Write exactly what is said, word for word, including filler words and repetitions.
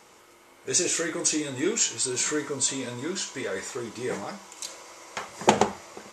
Is this frequency in use? Is this frequency in use? P I three D M I.